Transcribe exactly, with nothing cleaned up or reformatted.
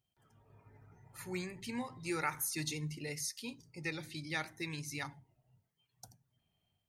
Fu intimo di Orazio Gentileschi e della figlia Artemisia.